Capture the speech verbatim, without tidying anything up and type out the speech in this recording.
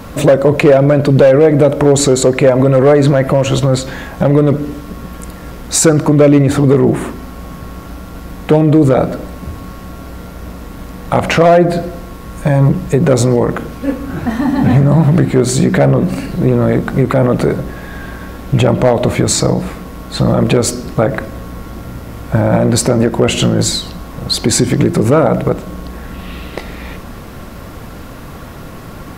It's like, okay, I'm meant to direct that process, okay, I'm going to raise my consciousness, I'm going to send Kundalini through the roof. Don't do that. I've tried and it doesn't work. You know, because you cannot, you know, you, you cannot uh, jump out of yourself. So I'm just like, uh, I understand your question is specifically to that, but